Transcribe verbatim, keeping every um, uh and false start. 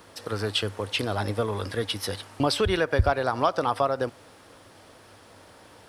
unsprezece porcine la nivelul întregii țări. Măsurile pe care le-am luat, în afară de